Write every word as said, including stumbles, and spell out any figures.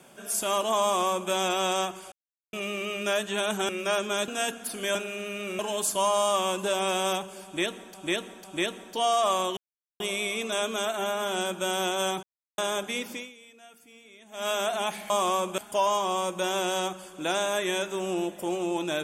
سرابا إن جهنم كانت مرصادا للطاغين مآبا لابثين فيها أحقابا لا يذوقون